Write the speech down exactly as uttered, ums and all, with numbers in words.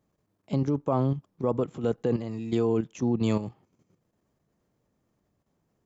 Andrew Phang, Robert Fullerton and Leo Choo Neo